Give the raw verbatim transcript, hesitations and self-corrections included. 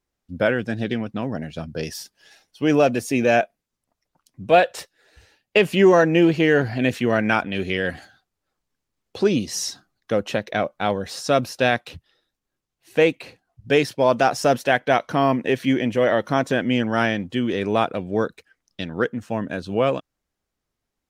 better than hitting with no runners on base. So we love to see that. But if you are new here, and if you are not new here, please go check out our Substack, fake baseball dot substack dot com. If you enjoy our content, me and Ryan do a lot of work in written form as well.